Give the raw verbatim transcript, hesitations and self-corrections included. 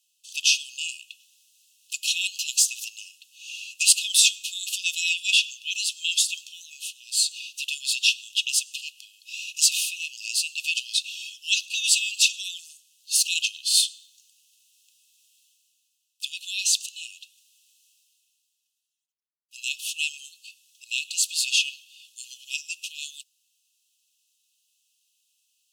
the true need, the context of the need. This comes through prayerful evaluation of what is most important for us to do as a church, as a people, as a family, as individuals. What goes onto our schedules? Do we grasp the need? In that framework, in that disposition, we will rightly prioritize.